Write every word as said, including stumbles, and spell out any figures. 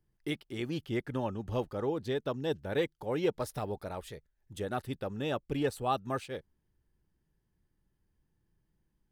એક એવી કેકનો અનુભવ કરો જે તમને દરેક કોળીએ પસ્તાવો કરાવશે, જેનાથી તમને અપ્રિય સ્વાદ મળશે.